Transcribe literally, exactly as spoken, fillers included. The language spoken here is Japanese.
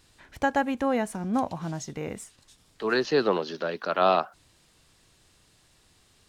再び東野さんのお話です。奴隷制度の時代から